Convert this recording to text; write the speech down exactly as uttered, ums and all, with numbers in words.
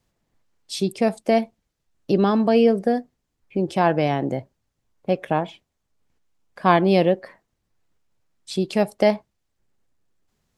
Çiğ köfte. İmam bayıldı. Hünkâr beğendi. Tekrar. Karnıyarık. Çiğ köfte.